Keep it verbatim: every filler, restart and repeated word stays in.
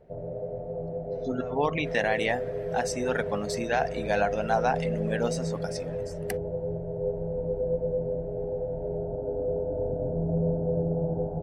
Su labor literaria ha sido reconocida y galardonada en numerosas ocasiones.